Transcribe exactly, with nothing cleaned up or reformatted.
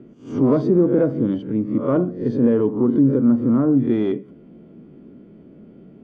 Su base de operaciones principal es el Aeropuerto Internacional de